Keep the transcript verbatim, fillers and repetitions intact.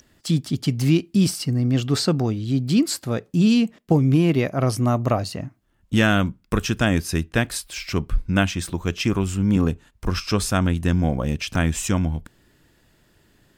эти две истины между собой, єдинство і по мірі разнообразия. Я прочитаю цей текст, щоб наші слухачі розуміли, про що саме йде мова. Я читаю з сьомого.